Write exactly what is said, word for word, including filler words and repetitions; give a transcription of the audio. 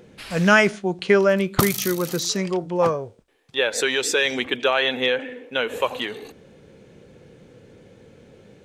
A knife will kill any creature with a single blow. Yeah, so you're saying we could die in here? No, fuck you.